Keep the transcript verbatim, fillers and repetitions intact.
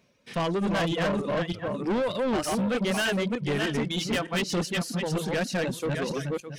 Saldırı ben yani bu aslında genelde genelde bir iş yapmaya çalışması konusu gerçekten çok çok